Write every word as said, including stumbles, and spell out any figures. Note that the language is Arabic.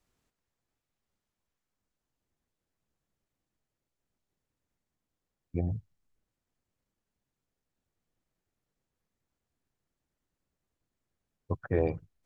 جامد. اوكي.